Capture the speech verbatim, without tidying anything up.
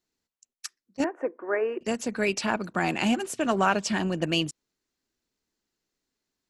That's a great that's a great topic, Brian. I haven't spent a lot of time with the main